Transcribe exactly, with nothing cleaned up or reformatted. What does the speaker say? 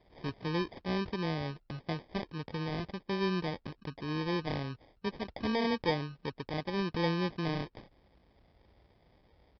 He salutes down to Mary and has set little out of the window at the dreary van, which had come on again with the gathering gloom of night.